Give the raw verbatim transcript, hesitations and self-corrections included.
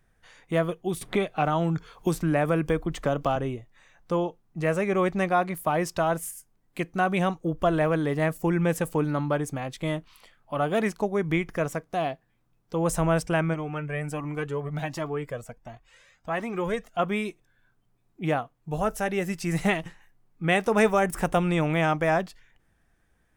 या फिर उसके अराउंड उस लेवल पे कुछ कर पा रही है। तो जैसा कि रोहित ने कहा कि फाइव स्टार्स कितना भी हम ऊपर लेवल ले जाएं, फुल में से फुल नंबर इस मैच के हैं, और अगर इसको कोई बीट कर सकता है तो वो समर स्लैम में रोमन रेंस और उनका जो भी मैच है वही कर सकता है। तो आई थिंक रोहित अभी, या बहुत सारी ऐसी चीज़ें हैं, मैं तो भाई वर्ड्स ख़त्म नहीं होंगे यहाँ पे आज।